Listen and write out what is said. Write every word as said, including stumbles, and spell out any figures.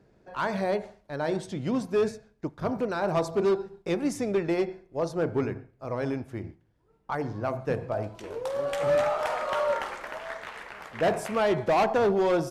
I had, and I used to use this to come to Nair Hospital every single day, was my Bullet, a Royal Enfield. I loved that bike. That's my daughter who was